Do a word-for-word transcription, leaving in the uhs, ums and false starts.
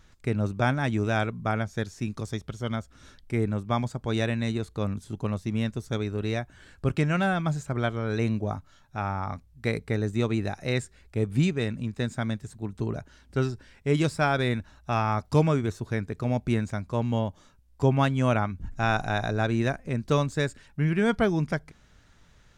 que nos van a ayudar, van a ser cinco o seis personas que nos vamos a apoyar en ellos con su conocimiento, su sabiduría, porque no nada más es hablar la lengua uh, que, que les dio vida, es que viven intensamente su cultura. Entonces, ellos saben uh, cómo vive su gente, cómo piensan, cómo, cómo añoran uh, uh, la vida. Entonces, mi primera pregunta